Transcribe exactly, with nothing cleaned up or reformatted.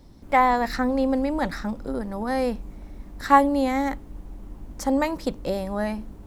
แต่ครั้งนี้มันไม่เหมือนครั้งอื่นนะเว้ยครั้งเนี้ยฉันแม่งผิดเองเว้ย